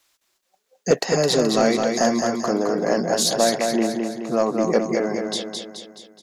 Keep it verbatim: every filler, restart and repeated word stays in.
It has a light amber color and a slightly cloudy appearance.